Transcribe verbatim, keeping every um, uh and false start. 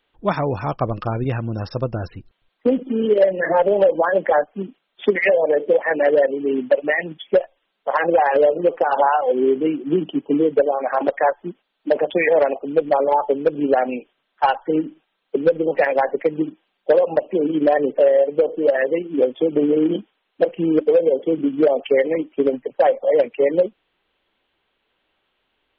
waxa uu ahaa qabanqaabiyaha munaasabadaasi. runtii haruuna maalinkaasi shirci horeeto waxaan abaalinay barnaamijka waxaan abaabula ka ahaa oday linkii kuliyadda baan ahaa markaasi marka shirci horaan khudbad baan lahaa khudbadii baan qaatay khudbadii markaan qaatay kadib qodob marti ay imaanaysa erdoorku aaday waan soo dhaweeyey markii qodobada aan soo dejiyo aan keenay seventy five ayaan keenay